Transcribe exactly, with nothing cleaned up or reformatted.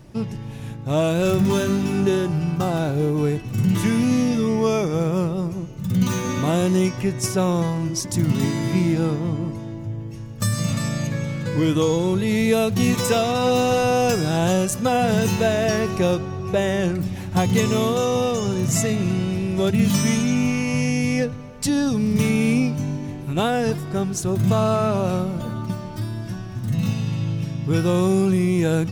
I have wended my way to the world, my naked songs to reveal. With only a guitar as my backup band, I can only sing what is real to me. And I've come so far with only a